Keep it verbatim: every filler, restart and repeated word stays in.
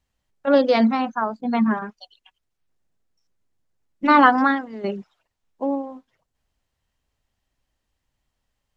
ก็เลยเรียนให้เขาใช่ไหมคะน่ารักมากเลยโอ้